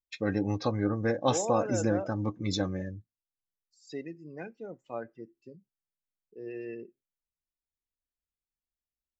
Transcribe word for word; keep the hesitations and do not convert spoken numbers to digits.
Şöyle unutamıyorum ve Bu asla arada izlemekten bıkmayacağım yani. seni dinlerken fark ettim. Eee